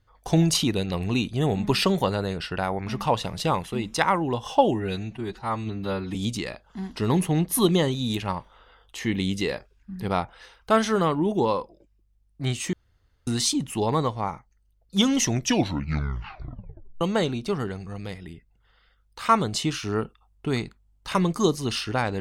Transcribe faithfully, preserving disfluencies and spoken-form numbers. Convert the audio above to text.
空气的能力，因为我们不生活在那个时代，我们是靠想象，所以加入了后人对他们的理解，只能从字面意义上去理解，对吧？但是呢，如果你去仔细琢磨的话，英雄就是英雄，魅力就是人格魅力，他们其实对他们各自时代的